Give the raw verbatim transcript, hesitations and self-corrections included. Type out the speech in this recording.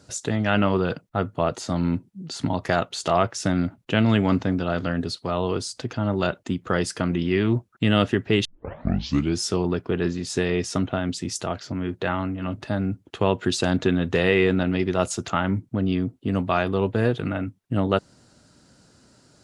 Sting, I know that I've bought some small cap stocks, and generally one thing that I learned as well was to kind of let the price come to you. You know, if you're patient, it is so liquid, as you say, sometimes these stocks will move down, you know, ten, twelve percent in a day. And then maybe that's the time when you, you know, buy a little bit and then, you know, let